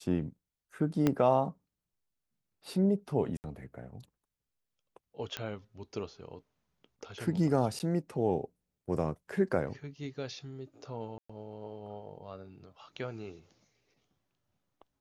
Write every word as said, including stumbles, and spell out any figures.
혹시 크기가 십 미터 이상 될까요? 어, 잘 못 들었어요. 어, 다시 한번 크기가 말해주세요. 십 미터보다 클까요? 크기가 십 미터와는 확연히